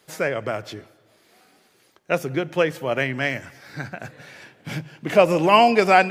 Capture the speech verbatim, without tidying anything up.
say about you. That's a good place for an amen. Because as long as I,